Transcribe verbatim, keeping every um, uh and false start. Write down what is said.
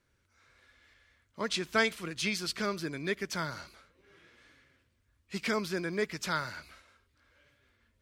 Aren't you thankful that Jesus comes in the nick of time? He comes in the nick of time.